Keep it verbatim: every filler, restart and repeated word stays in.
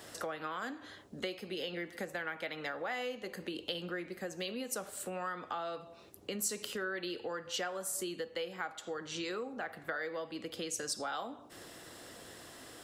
going on. They could be angry because they're not getting their way. They could be angry because maybe it's a form of insecurity or jealousy that they have towards you. That could very well be the case as well.